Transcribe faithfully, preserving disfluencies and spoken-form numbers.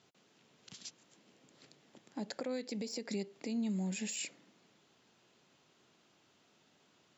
открою тебе секрет ты не можешь